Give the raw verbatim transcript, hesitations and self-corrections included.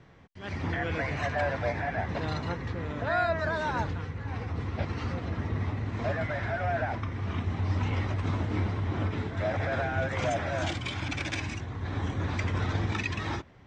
Terserah,